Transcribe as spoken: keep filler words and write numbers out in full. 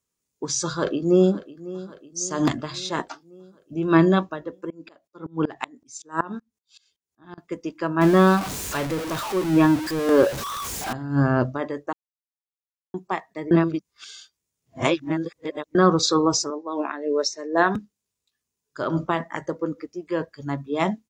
Usaha ini, ini sangat dahsyat, di mana pada peringkat permulaan Islam, ketika mana pada tahun yang ke uh, pada tahun empat dari Nabi Rasulullah Sallallahu Alaihi Wasallam, keempat ataupun ketiga kenabian,